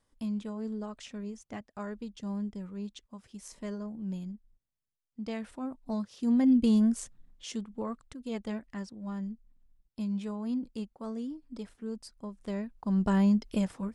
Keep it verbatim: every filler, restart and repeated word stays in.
enjoy luxuries that are beyond the reach of his fellow men. Therefore, all human beings should work together as one, enjoying equally the fruits of their combined effort.